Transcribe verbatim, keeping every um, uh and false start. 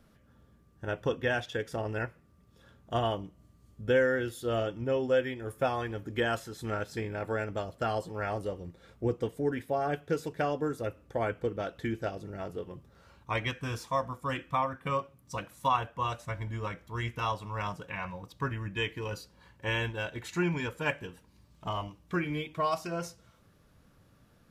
and I put gas checks on there. Um, there is uh, no leading or fouling of the gas system that I've seen. I've ran about a thousand rounds of them. With the forty-five pistol calibers, I've probably put about two thousand rounds of them. I get this Harbor Freight powder coat. It's like five bucks. I can do like three thousand rounds of ammo. It's pretty ridiculous and uh, extremely effective. Um, pretty neat process.